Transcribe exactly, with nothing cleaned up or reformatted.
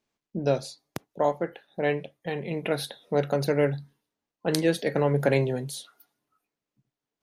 Thus, profit, rent, and interest were considered unjust economic arrangements.